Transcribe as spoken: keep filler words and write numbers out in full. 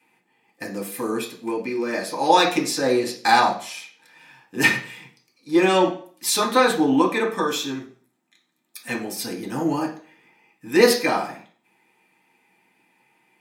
and the first will be last. All I can say is, ouch. You know, sometimes we'll look at a person and we'll say, you know what? This guy,